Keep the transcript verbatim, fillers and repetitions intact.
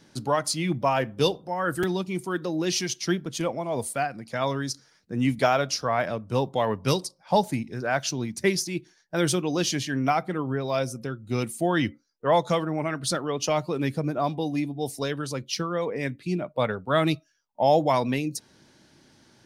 is brought to you by Built Bar. If you're looking for a delicious treat, but you don't want all the fat and the calories, then you've got to try a Built Bar. With Built, healthy is actually tasty, and they're so delicious, you're not going to realize that they're good for you. They're all covered in one hundred percent real chocolate, and they come in unbelievable flavors like churro and peanut butter brownie, all while maintaining